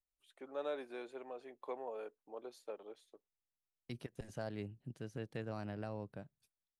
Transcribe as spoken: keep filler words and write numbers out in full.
Es que una nariz debe ser más incómodo de molestar el resto. Y que te salen, entonces te van a la boca.